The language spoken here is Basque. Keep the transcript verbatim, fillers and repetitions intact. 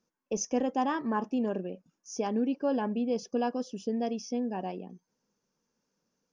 Ezkerretara Martin Orbe, Zeanuriko Lanbide Eskolako zuzendari zen garaian.